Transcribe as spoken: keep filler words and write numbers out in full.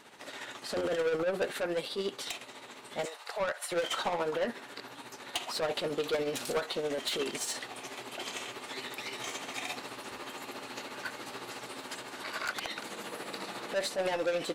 So I'm going to remove it from the heat and pour it through a colander so I can begin working the cheese. First thing I'm going to